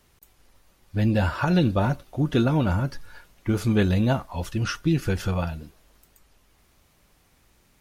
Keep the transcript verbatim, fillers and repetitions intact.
Wenn der Hallenwart gute Laune hat, dürfen wir länger auf dem Spielfeld verweilen.